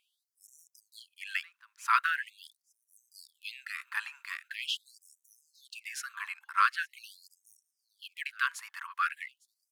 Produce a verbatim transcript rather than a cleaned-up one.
இல்லை, சாதாரணமாக இங்க கலிங்க தேசங்களின் ராஜாக்கள் இப்படித்தான் செய்திருப்பார்கள்.